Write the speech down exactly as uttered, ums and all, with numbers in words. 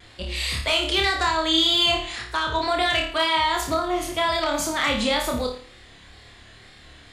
Thank you Natalie. Kalau mau dengar request, boleh sekali langsung aja sebut